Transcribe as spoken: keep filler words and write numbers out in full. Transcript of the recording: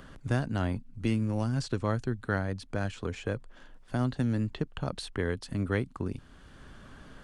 That night, being the last of Arthur Gride's bachelorship, found him in tip-top spirits and great glee.